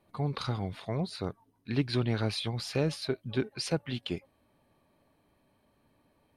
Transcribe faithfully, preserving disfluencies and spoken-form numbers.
Contrat en France, l'exonération cesse de s'appliquer.